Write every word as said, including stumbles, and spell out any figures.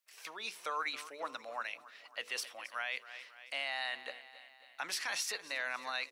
three thirty, four in the morning at this point, right? And I'm just kind of sitting there and I'm like,